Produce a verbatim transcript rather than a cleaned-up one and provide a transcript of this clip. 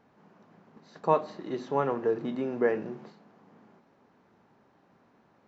Scott's is one of the leading brands